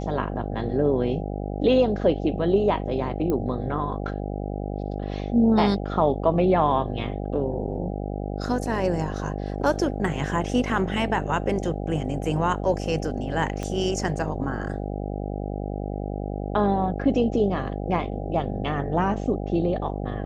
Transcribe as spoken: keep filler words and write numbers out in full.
สระแบบนั้นเลยลี่ยังเคยคิดว่าลี่อยากจะย้ายไปอยู่เมืองนอกแต่เขาก็ไม่ยอมไงโอ้เข้าใจเลยอะค่ะแล้วจุดไหนอะคะที่ทำให้แบบว่าเป็นจุดเปลี่ยนจริงๆว่าโอเคจุดนี้แหละที่ฉันจะออกมาเออคือจริงๆอ่ะอย่างอย่างงานล่าสุดที่ลี่ออกมา